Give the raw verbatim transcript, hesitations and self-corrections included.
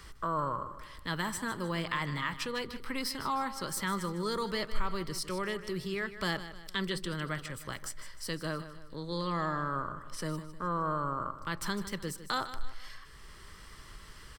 er. Now that's not the way I naturally like to produce an R, so it sounds a little bit probably distorted through here, but I'm just doing a retroflex. So go lr, so er. My tongue tip is up.